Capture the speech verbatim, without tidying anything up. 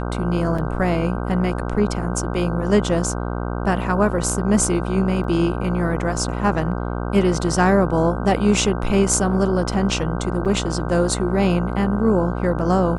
to kneel and pray and make a pretense of being religious, but however submissive you may be in your address to heaven, it is desirable that you should pay some little attention to the wishes of those who reign and rule here below.